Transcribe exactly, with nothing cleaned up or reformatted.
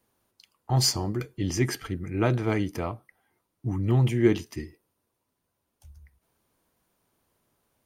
Ensemble, ils expriment l'Advaita ou non-dualité.